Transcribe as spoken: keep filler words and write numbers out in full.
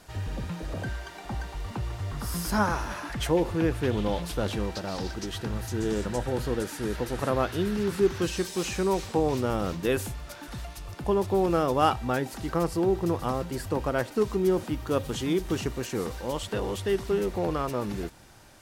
さあ調布 エフエム のスタジオからお送りしてます生放送です。ここからはインディーズプッシュプッシュのコーナーです。このコーナーは毎月数多くのアーティストから一組をピックアップしプッシュプッシュ押して押していくというコーナーなんです。